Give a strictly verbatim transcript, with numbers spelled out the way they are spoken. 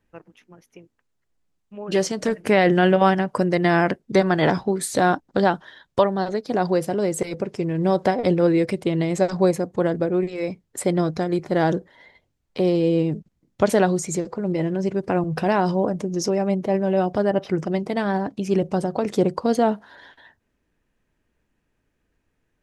dar mucho más tiempo. Yo Mucho. siento que a él no lo van a condenar de manera justa, o sea, por más de que la jueza lo desee, porque uno nota el odio que tiene esa jueza por Álvaro Uribe, se nota literal, eh, parce, la justicia colombiana no sirve para un carajo, entonces obviamente a él no le va a pasar absolutamente nada, y si le pasa cualquier cosa,